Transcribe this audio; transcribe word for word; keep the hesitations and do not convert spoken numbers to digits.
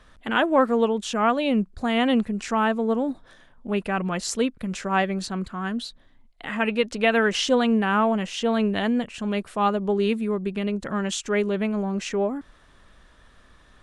And I work a little, Charlie, and plan and contrive a little. Wake out of my sleep contriving sometimes. How to get together a shilling now and a shilling then that shall make father believe you are beginning to earn a stray living along shore.